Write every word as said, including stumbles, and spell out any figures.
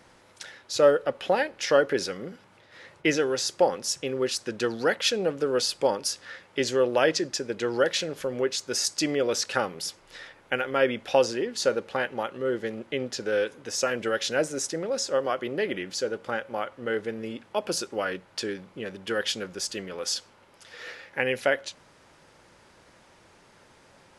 So a plant tropism is a response in which the direction of the response is related to the direction from which the stimulus comes. And it may be positive, so the plant might move in, into the, the same direction as the stimulus, or it might be negative, so the plant might move in the opposite way to, you know, the direction of the stimulus. And in fact,